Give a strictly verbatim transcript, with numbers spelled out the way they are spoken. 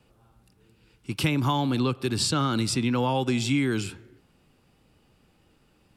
He came home, he looked at his son. He said, you know, all these years